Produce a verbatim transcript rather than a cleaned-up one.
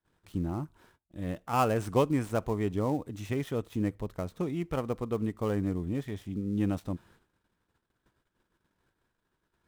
kina, ale zgodnie z zapowiedzią dzisiejszy odcinek podcastu i prawdopodobnie kolejny również, jeśli nie nastąpi